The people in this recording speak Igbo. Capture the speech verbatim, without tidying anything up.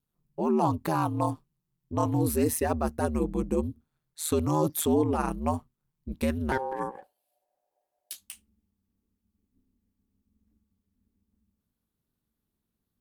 Ụlọ nke anọ nọ n'ụzọ esi abata n'obodo m so n'otu ụlọ anọ nke nna m rụrụ.